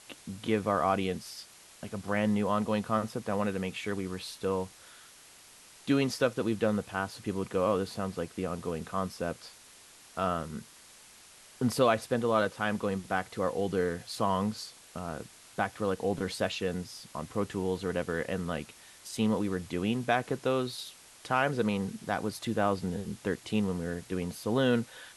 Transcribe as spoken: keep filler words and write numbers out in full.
give our audience like a brand new ongoing concept. I wanted to make sure we were still doing stuff that we've done in the past, so people would go, oh, this sounds like the ongoing concept. Um, and so I spent a lot of time going back to our older songs, uh, back to our like older sessions on Pro Tools or whatever, and like seeing what we were doing back at those times. I mean, that was two thousand thirteen when we were doing Saloon.